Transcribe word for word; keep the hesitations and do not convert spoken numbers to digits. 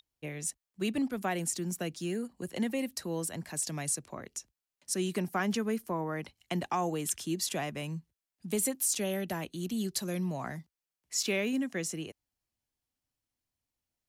years, we've been providing students like you with innovative tools and customized support, so you can find your way forward and always keep striving. Visit strayer dot e d u to learn more. Strayer University.